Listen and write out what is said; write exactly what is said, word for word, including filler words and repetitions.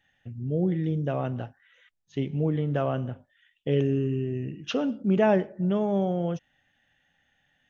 Muy linda banda. Sí, muy linda banda. El, yo, mirá, no,